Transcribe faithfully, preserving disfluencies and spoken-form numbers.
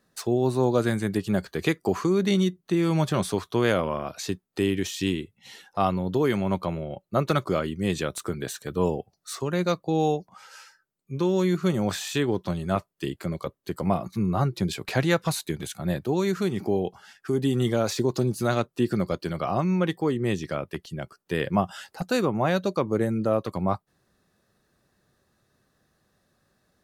想像が全然できなくて、結構フーディニっていうもちろんソフトウェアは知っているし、あのどういうものかもなんとなくはイメージはつくんですけど、それがこうどういうふうにお仕事になっていくのかっていうか、まあなんて言うんでしょう、キャリアパスっていうんですかね、どういうふうにこうフーディニが仕事につながっていくのかっていうのがあんまりこうイメージができなくて、まあ例えばマヤとかブレンダーとか Mac